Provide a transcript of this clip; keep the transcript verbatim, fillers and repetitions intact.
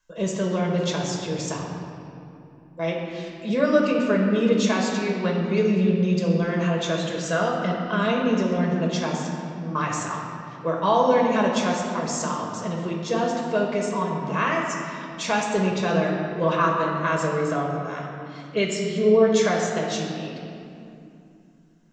is to learn to trust yourself, right? You're looking for me to trust you when really you need to learn how to trust yourself, and I need to learn how to trust myself. We're all learning how to trust ourselves, and if we just focus on that, trust in each other will happen as a result of that. It's your trust that you need.